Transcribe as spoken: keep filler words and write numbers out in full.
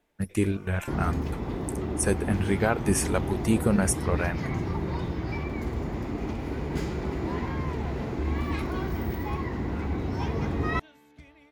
metil-lernanto, sed enrigardis la butikon esploreme.